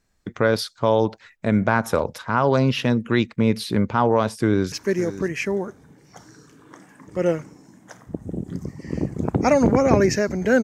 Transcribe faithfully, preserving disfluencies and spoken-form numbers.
press called Embattled, How Ancient Greek Myths Empower Us to... This video pretty short, but uh, I don't know what all these haven't done.